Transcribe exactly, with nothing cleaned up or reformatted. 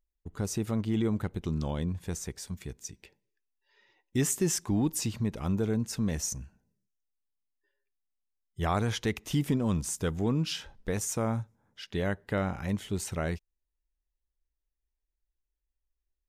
Lukas-Evangelium, Kapitel neun, Vers sechsundvierzig. Ist es gut, sich mit anderen zu messen? Ja, das steckt tief in uns, der Wunsch, besser, stärker, einflussreich